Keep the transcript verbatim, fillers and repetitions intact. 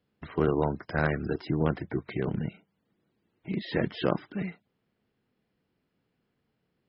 for a long time that you wanted to kill me," he said softly.